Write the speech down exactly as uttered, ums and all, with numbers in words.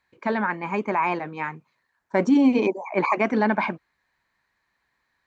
بيتكلم عن نهاية العالم يعني، فدي الحاجات اللي أنا باحب